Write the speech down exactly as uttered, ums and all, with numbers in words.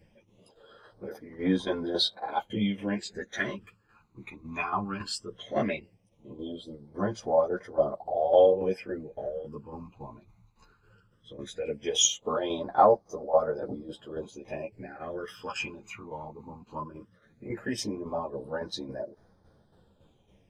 But if you're using this after you've rinsed the tank, you can now rinse the plumbing and use the rinse water to run all the way through all the boom plumbing. So instead of just spraying out the water that we used to rinse the tank, now we're flushing it through all the boom plumbing, increasing the amount of rinsing that